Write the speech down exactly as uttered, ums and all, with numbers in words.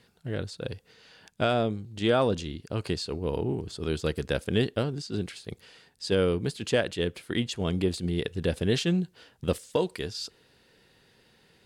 I gotta say. Um, geology. Okay, so whoa, so there's like a definition. Oh, this is interesting. So Mister ChatGipt for each one gives me the definition, the focus,